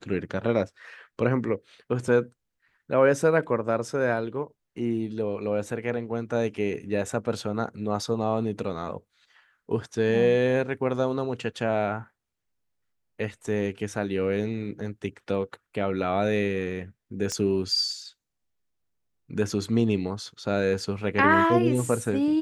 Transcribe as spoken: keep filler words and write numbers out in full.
construir carreras. Por ejemplo, usted la voy a hacer acordarse de algo y lo, lo voy a hacer caer en cuenta de que ya esa persona no ha sonado ni tronado. Mm. ¿Usted recuerda a una muchacha este, que salió en, en TikTok que hablaba de, de sus, de sus mínimos, o sea, de sus requerimientos Ay, mínimos para ser... sí,